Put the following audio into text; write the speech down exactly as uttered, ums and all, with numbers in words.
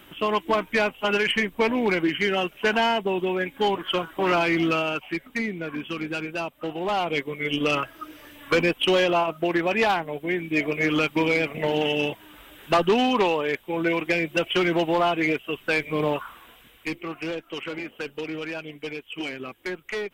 Sono qua in piazza delle Cinque Lune, vicino al Senato, dove è in corso ancora il sit-in di solidarietà popolare con il Venezuela bolivariano, quindi con il governo Maduro e con le organizzazioni popolari che sostengono il progetto chavista e bolivariano in Venezuela. Perché